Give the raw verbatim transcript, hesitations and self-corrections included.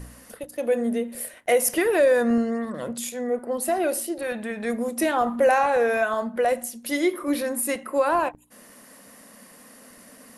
Très très bonne idée. Est-ce que euh, tu me conseilles aussi de, de- de goûter un plat, euh, un plat typique ou je ne sais quoi?